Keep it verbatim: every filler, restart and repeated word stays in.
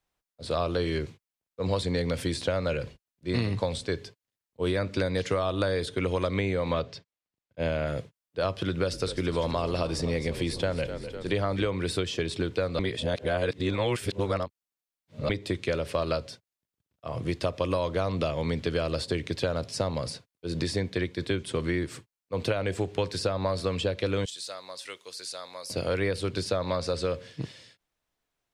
Alltså alla är ju, de har sin egna fystränare. Det är mm. inte konstigt. Och egentligen, jag tror alla skulle hålla med om att eh, det absolut bästa skulle vara om alla hade sin egen fystränare. Så det handlar om resurser i slutändan. Mitt tycker i alla fall att ja, vi tappar laganda om inte vi alla styrketränar tillsammans. Det ser inte riktigt ut så. Vi, de tränar ju fotboll tillsammans, de käkar lunch tillsammans, frukost tillsammans, resor tillsammans. Alltså,